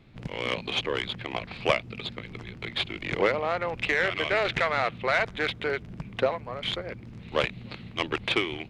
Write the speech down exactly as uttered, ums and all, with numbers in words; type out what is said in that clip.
Well, the story's come out flat that it's going to be a big studio. Well, I don't care I if it does come out flat. Just uh, tell them what I said. Right. Number two,